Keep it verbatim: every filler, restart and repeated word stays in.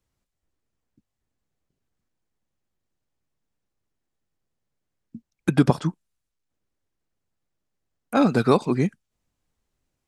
De partout. Ah, d'accord, ok.